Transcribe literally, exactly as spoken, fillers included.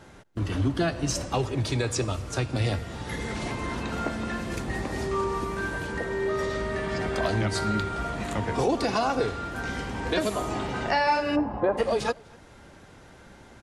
Und der Luca ist auch im Kinderzimmer. Zeig mal her. Ganz ja. Okay. Rote Haare. Wer von, ähm, wer von euch hat...